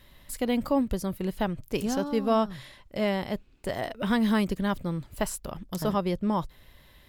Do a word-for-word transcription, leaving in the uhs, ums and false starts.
Ska det en kompis som fyller femtio. Ja. Så att vi var eh, ett, eh, han har inte kunnat haft någon fest då. Och så Nej. har vi ett mat.